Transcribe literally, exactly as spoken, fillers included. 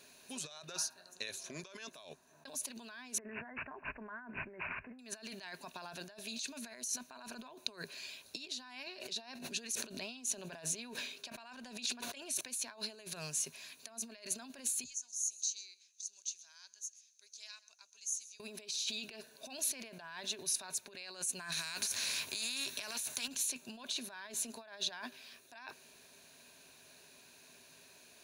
usadas é fundamental. Então, os tribunais eles já estão acostumados nesses crimes a lidar com a palavra da vítima versus a palavra do autor. E já é, já é jurisprudência no Brasil que a palavra da vítima tem especial relevância. Então, as mulheres não precisam se sentir desmotivadas, porque a, a Polícia Civil investiga com seriedade os fatos por elas narrados e elas têm que se motivar e se encorajar para